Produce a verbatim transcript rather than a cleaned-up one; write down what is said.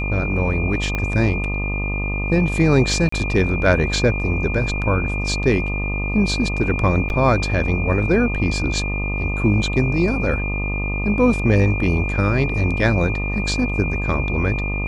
not knowing which to thank. Then, feeling sensitive about accepting the best part of the steak, insisted upon Pods having one of their pieces and Coonskin the other. And both men, being kind and gallant, accepted the compliment